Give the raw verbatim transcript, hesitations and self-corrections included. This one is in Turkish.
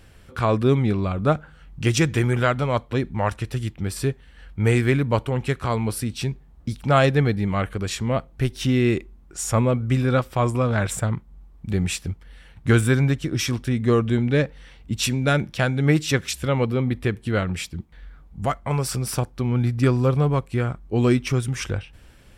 Kaldığım yıllarda gece demirlerden atlayıp markete gitmesi, meyveli baton kek alması için ikna edemediğim arkadaşıma "Peki sana bir lira fazla versem?" demiştim. Gözlerindeki ışıltıyı gördüğümde içimden kendime hiç yakıştıramadığım bir tepki vermiştim. Vay anasını sattığımın Lidyalılarına bak ya, olayı çözmüşler.